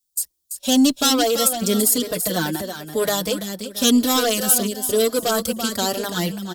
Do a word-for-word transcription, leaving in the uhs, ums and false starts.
ഹെന്നിപ്പ virus ജനുസിൽപ്പെട്ടതാണ്. കൂടാതെ Hendra വൈറസും രോഗബാധയ്ക്ക് കാരണമായിട്ടുണ്ട്.